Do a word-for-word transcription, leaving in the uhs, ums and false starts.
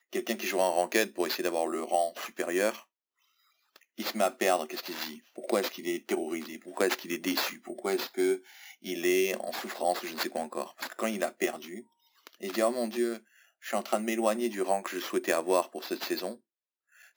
quelqu'un qui joue en ranked pour essayer d'avoir le rang supérieur, il se met à perdre, qu'est-ce qu'il se dit? Pourquoi est-ce qu'il est terrorisé? Pourquoi est-ce qu'il est déçu? Pourquoi est-ce que il est en souffrance ou je ne sais quoi encore? Parce que quand il a perdu, il se dit, oh mon Dieu, je suis en train de m'éloigner du rang que je souhaitais avoir pour cette saison.